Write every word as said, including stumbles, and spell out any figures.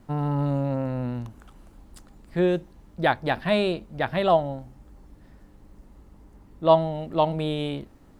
อืมคืออยากอยากให้อยากให้ลองลองลองมี